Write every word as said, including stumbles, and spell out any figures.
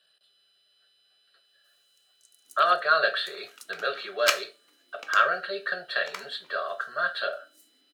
Our galaxy, the Milky Way, apparently contains dark matter.